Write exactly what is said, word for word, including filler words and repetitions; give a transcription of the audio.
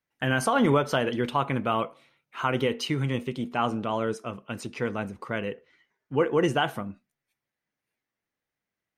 And I saw on your website that you're talking about how to get two hundred fifty thousand dollars of unsecured lines of credit. What what is that from?